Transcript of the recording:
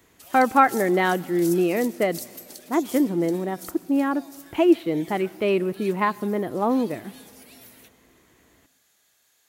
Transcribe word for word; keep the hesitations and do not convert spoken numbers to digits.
Her partner now drew near and said, "That gentleman would have put me out of patience had he stayed with you half a minute longer."